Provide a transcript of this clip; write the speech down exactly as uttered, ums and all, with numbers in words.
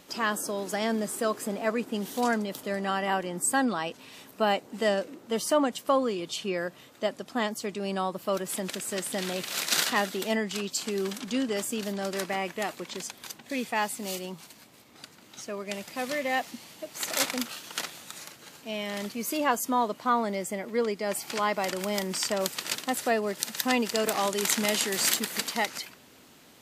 tassels and the silks and everything formed if they're not out in sunlight. But the, there's so much foliage here that the plants are doing all the photosynthesis, and they have the energy to do this even though they're bagged up, which is pretty fascinating. So we're going to cover it up. Oops, open. And you see how small the pollen is, and it really does fly by the wind. So that's why we're trying to go to all these measures to protect